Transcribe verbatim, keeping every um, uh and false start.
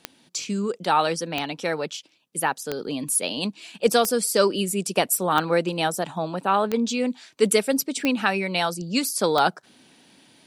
two dollars a manicure, which is absolutely insane. It's also so easy to get salon-worthy nails at home with Olive and June. The difference between how your nails used to look